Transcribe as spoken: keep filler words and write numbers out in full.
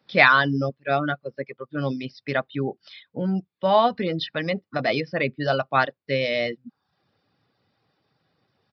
Che hanno, però è una cosa che proprio non mi ispira più. Un po' principalmente, vabbè, io sarei più dalla parte